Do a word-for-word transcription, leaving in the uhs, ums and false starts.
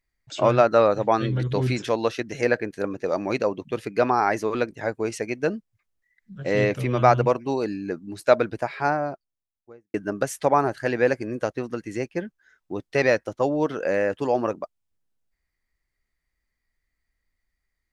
اه لا، ده طبعا محتاج بالتوفيق مجهود. ان شاء الله. شد حيلك انت لما تبقى معيد او دكتور في الجامعه، عايز اقول لك دي حاجه كويسه جدا. آه، أكيد فيما بعد طبعا. برضو المستقبل بتاعها كويس جدا، بس طبعا هتخلي بالك ان انت هتفضل تذاكر وتتابع التطور آه، طول عمرك بقى.